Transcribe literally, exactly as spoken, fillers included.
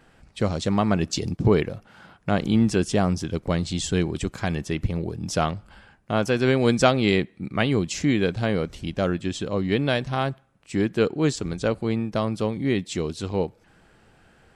就好像慢慢的减退了。那因着这样子的关系，所以我就看了这篇文章。那在这篇文章也蛮有趣的，他有提到的就是哦，原来他觉得为什么在婚姻当中越久之后，